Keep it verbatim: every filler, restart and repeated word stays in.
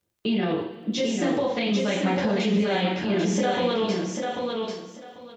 you know, just you simple know, things like my coach would be like, you know, sit up a little, sit up a little.